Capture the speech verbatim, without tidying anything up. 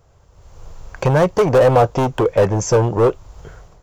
Can I Take The M R T to Adamson Road?